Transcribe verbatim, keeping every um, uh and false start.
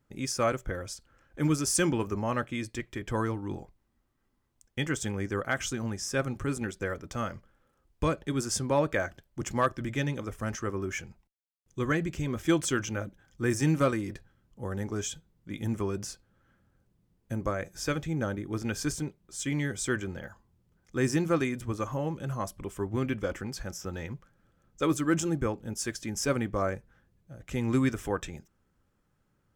the east side of Paris, and was a symbol of the monarchy's dictatorial rule. Interestingly, there were actually only seven prisoners there at the time, but it was a symbolic act which marked the beginning of the French Revolution. Larrey became a field surgeon at Les Invalides, or in English, the Invalids, and by seventeen ninety was an assistant senior surgeon there. Les Invalides was a home and hospital for wounded veterans, hence the name, that was originally built in sixteen seventy by uh, King Louis the fourteenth.